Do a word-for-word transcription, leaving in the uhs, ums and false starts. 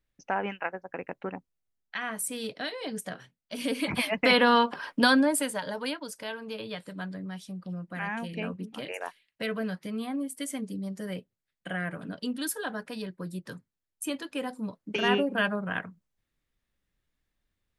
Estaba bien rara esa caricatura. Ah, sí, a mí me gustaba. Pero no, no es esa. La voy a buscar un día y ya te mando imagen como para Ah, que ok, la ok, ubiques. va. Pero bueno, tenían este sentimiento de raro, ¿no? Incluso la vaca y el pollito. Siento que era como raro, Sí, raro, raro.